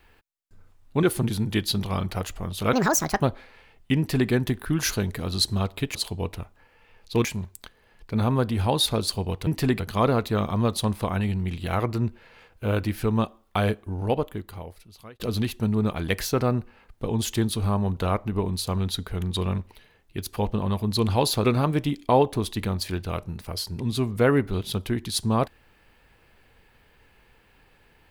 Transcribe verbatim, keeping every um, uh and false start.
Und von diesen dezentralen Touchpoints. So, im Haushalt hat man intelligente Kühlschränke, also Smart Kitchen Roboter. So, dann haben wir die Haushaltsroboter. Intelligent. Gerade hat ja Amazon vor einigen Milliarden äh, die Firma iRobot gekauft. Es reicht also nicht mehr nur eine Alexa dann bei uns stehen zu haben, um Daten über uns sammeln zu können, sondern jetzt braucht man auch noch unseren Haushalt. Dann haben wir die Autos, die ganz viele Daten fassen. Unsere Variables, natürlich die Smart